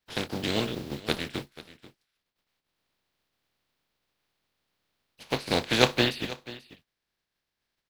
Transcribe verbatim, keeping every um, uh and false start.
prochaine Coupe du Monde ou pas du tout? Je crois que c'est dans plusieurs pays.